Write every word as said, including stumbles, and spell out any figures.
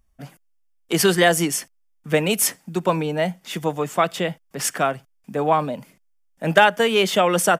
Iisus le-a zis, veniți după mine și vă voi face pescari de oameni. Îndată ei și-au lăsat